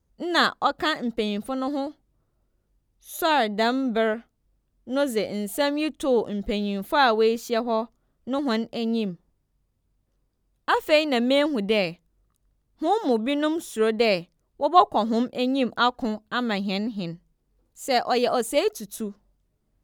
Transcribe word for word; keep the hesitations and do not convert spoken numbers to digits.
na ɔka mpanyimfo no ho sɔre dɛm ber no dze nsɛm yi too mpanyimfo a woehyia hɔ no hɔn enyim. Afei na mehu dɛ hom mu binom suro dɛ wɔbɔkɔ hom enyim ako ama hɛn hen. Sɛ ɔyɛ ɔsɛe tutu